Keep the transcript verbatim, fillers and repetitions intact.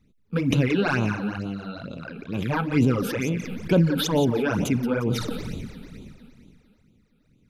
Mình thấy là là, là Gam bây giờ sẽ cân so với cả Team Wales.